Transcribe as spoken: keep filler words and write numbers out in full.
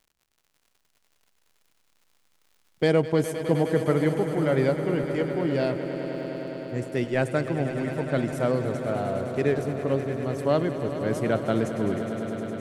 Pero pues como que perdió popularidad con el tiempo, ya, este, ya están como muy focalizados hasta, ¿quieres un CrossFit más suave? Pues puedes ir a tal estudio.